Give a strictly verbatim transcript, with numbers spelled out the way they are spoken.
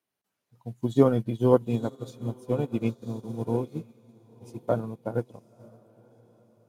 La confusione, il disordine e l'approssimazione diventano rumorosi e si fanno notare troppo.